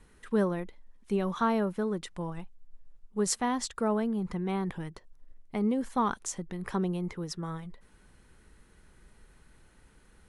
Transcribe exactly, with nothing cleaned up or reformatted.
Willard, the Ohio village boy, was fast growing into manhood, and new thoughts had been coming into his mind.